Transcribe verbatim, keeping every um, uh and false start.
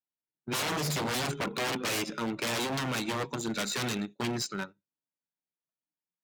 Viven distribuidos por todo el país, aunque hay una mayor concentración en Queensland.